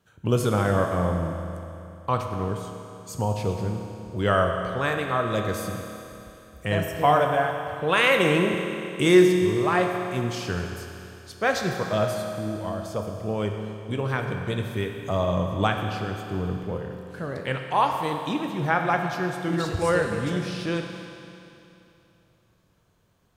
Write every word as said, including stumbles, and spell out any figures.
Melissa and I are um, entrepreneurs, small children. We are planning our legacy. And That's part good. of that planning is life insurance. Especially for us who are self-employed, we don't have the benefit of life insurance through an employer. Correct. And often, even if you have life insurance through you your employer, you should